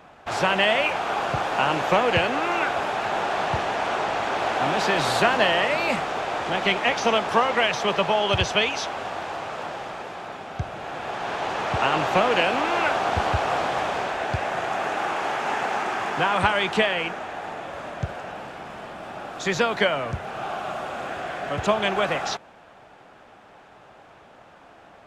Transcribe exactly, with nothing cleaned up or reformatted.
Sané and Foden. And this is Sané making excellent progress with the ball at his feet. And Foden. Now Harry Kane. Sissoko. Vertonghen with it.